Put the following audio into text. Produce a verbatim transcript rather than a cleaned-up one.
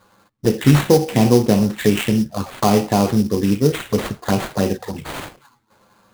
The peaceful candle demonstration of five thousand believers was suppressed by the police.